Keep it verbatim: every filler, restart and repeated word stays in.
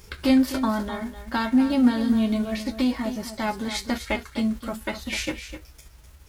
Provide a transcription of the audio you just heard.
Friedkin's honor, Carnegie Mellon University has established the Friedkin Professorship.